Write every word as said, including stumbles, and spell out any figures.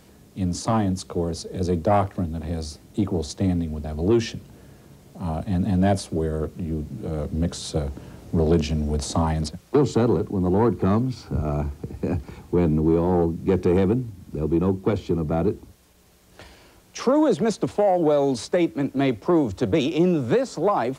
in science course as a doctrine that has equal standing with evolution. Uh, and, and that's where you uh, mix uh, religion with science. We'll settle it when the Lord comes. Uh, when we all get to heaven, there'll be no question about it. True as Mister Falwell's statement may prove to be, in this life,